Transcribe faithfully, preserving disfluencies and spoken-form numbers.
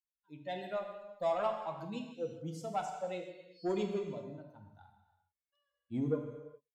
इटालीर तरल अग्नि और विष बाष्प पोड़ी हुई मरी न था। यूरोप